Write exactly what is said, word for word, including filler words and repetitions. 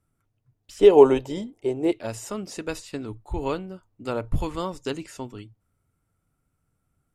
Piero Lodi est né à San Sebastiano Curon dans la province d'Alexandrie.